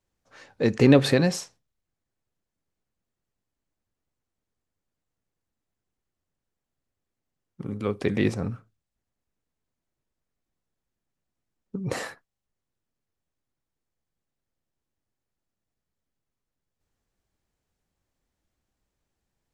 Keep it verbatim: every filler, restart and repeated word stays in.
Eh, ¿tiene opciones? Lo utilizan.